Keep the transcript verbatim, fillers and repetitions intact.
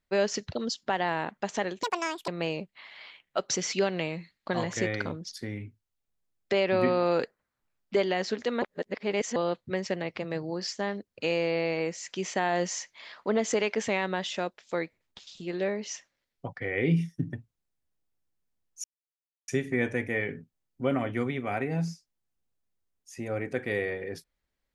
Veo sitcoms para pasar el tiempo, no es que me obsesione con las Ok, sitcoms. sí. Yo- Pero de las últimas mujeres que puedo mencionar que me gustan es quizás una serie que se llama Shop for Killers. ok. Sí, fíjate que, bueno, yo vi varias. Sí, ahorita que